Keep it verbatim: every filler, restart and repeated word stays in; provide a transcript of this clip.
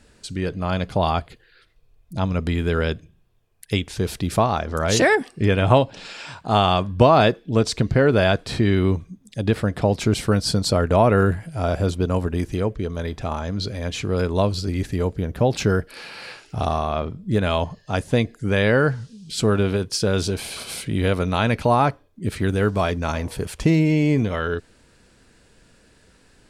to be at nine o'clock. I'm going to be there at eight fifty-five, right? Sure. You know, uh, but let's compare that to uh, different cultures. For instance, our daughter uh, has been over to Ethiopia many times, and she really loves the Ethiopian culture. Uh, you know, I think there sort of it says if you have a nine o'clock, if you're there by nine fifteen or